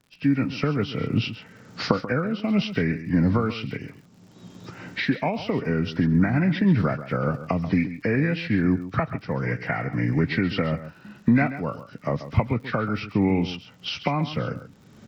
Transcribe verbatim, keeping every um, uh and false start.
student services for Arizona State University. She also is the managing director of the A S U Preparatory Academy, which is a network of public charter schools sponsored